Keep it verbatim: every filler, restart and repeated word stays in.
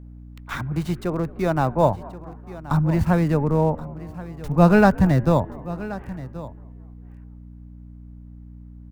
아무리 지적으로 뛰어나고 아무리 사회적으로 두각을 나타내도